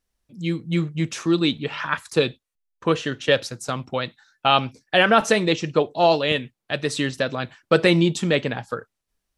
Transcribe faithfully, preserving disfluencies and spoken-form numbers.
you you you truly you have to push your chips at some point. Um, and I'm not saying they should go all in at this year's deadline, but they need to make an effort.